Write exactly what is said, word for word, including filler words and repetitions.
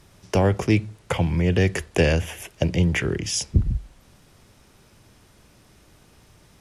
Darkly comedic deaths and injuries.